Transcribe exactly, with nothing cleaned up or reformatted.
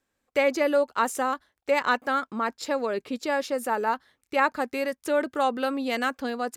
ते जे लोक आसा ते आतां मातशे वळखीचे अशे जाला त्या खातीर चड प्रोब्लम येना थंय वच